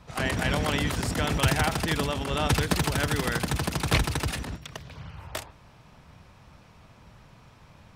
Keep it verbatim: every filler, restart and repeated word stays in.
I, I don't want to use this gun, but I have to to level it up. There's people everywhere.